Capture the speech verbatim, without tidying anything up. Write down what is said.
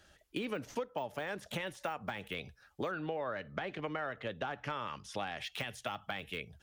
Even football fans can't stop banking. Learn more at bankofamerica.com slash can't stop banking.